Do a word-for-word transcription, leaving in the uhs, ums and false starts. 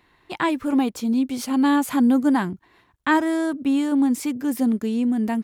आय फोरमायथिनि बिसाना सान्नो गोनां, आरो बेयो मोनसे गोजोन गैयै मोन्दांथि।